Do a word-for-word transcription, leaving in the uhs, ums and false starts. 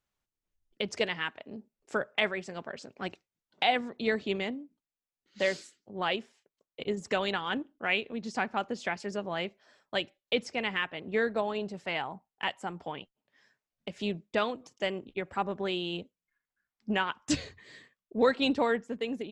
it's going to happen for every single person. Like every, you're human. There's life is going on, right? We just talked about the stressors of life. Like it's going to happen. You're going to fail at some point. If you don't, then you're probably not working towards the things that